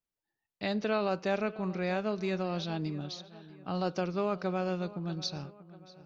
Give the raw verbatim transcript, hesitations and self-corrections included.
Entra a la terra conreada el dia de les ànimes, en la tardor acabada de començar.